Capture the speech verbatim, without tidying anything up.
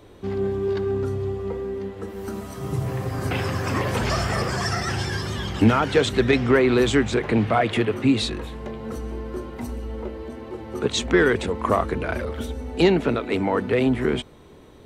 Not just the big gray lizards that can bite you to pieces, but spiritual crocodiles, infinitely more dangerous